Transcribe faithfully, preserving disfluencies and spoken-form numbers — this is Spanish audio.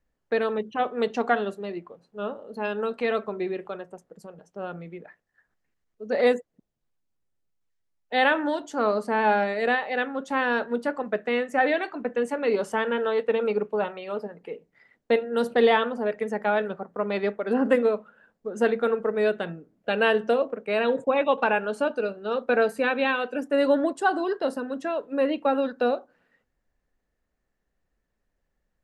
pero me cho me chocan los médicos, ¿no? O sea, no quiero convivir con estas personas toda mi vida. O sea, es era mucho, o sea, era era mucha mucha competencia. Había una competencia medio sana, ¿no? Yo tenía mi grupo de amigos en el que pe nos peleábamos a ver quién sacaba el mejor promedio, por eso tengo salí con un promedio tan tan alto, porque era un juego para nosotros, ¿no? Pero sí había otros, te digo, mucho adulto, o sea, mucho médico adulto.